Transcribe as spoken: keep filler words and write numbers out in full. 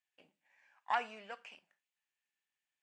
Are you looking